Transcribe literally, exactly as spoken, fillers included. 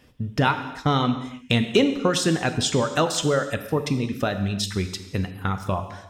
dot com and in person at the store elsewhere at fourteen eighty-five Main Street in Athol.